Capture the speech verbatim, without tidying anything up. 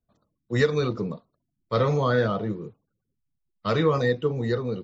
ഉയർന്നു നിൽക്കുന്ന പരമമായ അറിവ് അറിവാണ് ഏറ്റവും ഉയർന്നു നിൽക്കുന്നത്.